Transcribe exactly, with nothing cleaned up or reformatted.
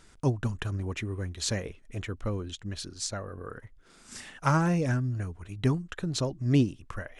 "Oh, don't tell me what you were going to say," interposed Missus Sowerberry. "I am nobody. Don't consult me, pray.